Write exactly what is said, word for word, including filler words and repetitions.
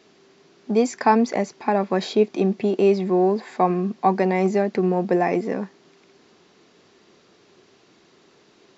this comes as part of A shift in P A's role from organiser to mobiliser